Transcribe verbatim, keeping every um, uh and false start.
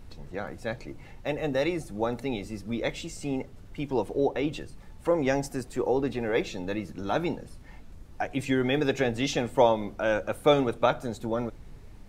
Yeah, exactly. And and that is one thing is is we actually seen people of all ages, from youngsters to older generation, that is loving this. Uh, if you remember the transition from a, a phone with buttons to one with